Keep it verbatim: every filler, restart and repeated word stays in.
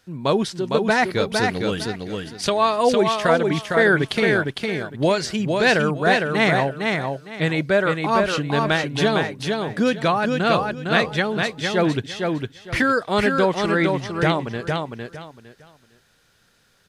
most of the backups, backups in the league. In the league. So I always so I try always to be fair to Cam. To Cam. Was he was better he right better now, right now and a better, and a better option than Mac Jones? Jones? Good God, Good no. God, no. Mac Jones, Mac Jones showed, showed pure, unadulterated, unadulterated dominant, dominant, dominant.